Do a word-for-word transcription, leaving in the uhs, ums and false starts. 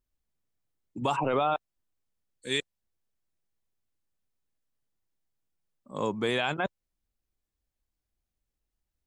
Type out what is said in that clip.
بحر بقى. ايه؟ اه بعيد عنك.